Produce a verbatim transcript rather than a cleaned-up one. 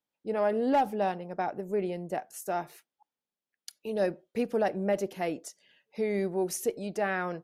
You know, I love learning about the really in-depth stuff. You know, people like Medicate, who will sit you down